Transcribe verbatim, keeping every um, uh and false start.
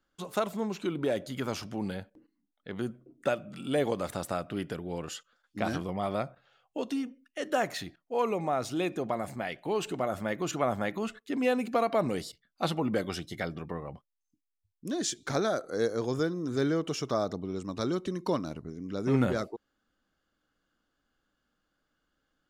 Θα έρθουν όμως και οι Ολυμπιακοί και θα σου πούνε, επειδή τα λέγονται αυτά στα Twitter Wars κάθε ναι. εβδομάδα, ότι εντάξει, όλο μας λέτε ο Παναθηναϊκός και ο Παναθηναϊκός και ο Παναθηναϊκός και μία νίκη παραπάνω έχει. Ας ο Ολυμπιακός έχει και καλύτερο πρόγραμμα. Ναι, καλά. Ε, εγώ δεν, δεν λέω τόσο τα, τα αποτελέσματα. Λέω την εικόνα, ρε παιδί. Δηλαδή ο ναι. Ολυμπιακός